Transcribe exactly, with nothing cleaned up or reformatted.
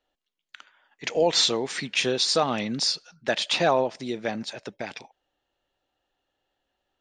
It also features signs that tell of the events at the battle.